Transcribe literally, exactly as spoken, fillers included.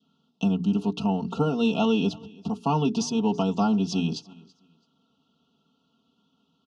and a beautiful tone. Currently, Ellie is profoundly disabled by Lyme disease.